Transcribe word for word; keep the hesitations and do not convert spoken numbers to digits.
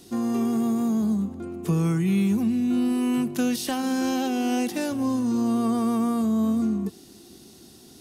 പൊഴിയും തുഷാരമോ